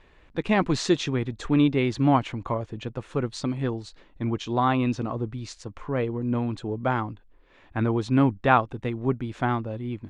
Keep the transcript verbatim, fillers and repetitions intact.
The camp was situated twenty days' march from Carthage, at the foot of some hills in which lions and other beasts of prey were known to abound, and there was no doubt that they would be found that evening.